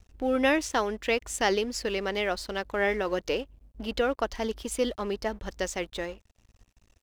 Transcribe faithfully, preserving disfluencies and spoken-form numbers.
পূৰ্ণাৰ soundtrack Salim ছুলেমানে ৰচনা কৰাৰ লগতে গীতৰ কথা লিখিছিল অমিতাভ ভট্টাচাৰ্যই।